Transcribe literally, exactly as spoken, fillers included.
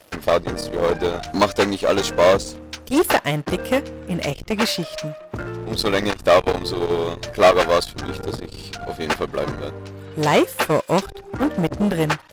Ein Fahrdienst wie heute macht eigentlich alles Spaß. Tiefe Einblicke in echte Geschichten. Umso länger ich da war, umso klarer war es für mich, dass ich auf jeden Fall bleiben werde. Live vor Ort und mittendrin.